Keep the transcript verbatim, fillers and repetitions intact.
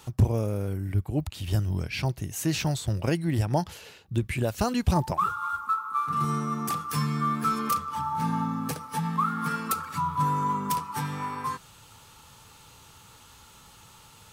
pour euh, le groupe qui vient nous chanter ces chansons régulièrement depuis la fin du printemps.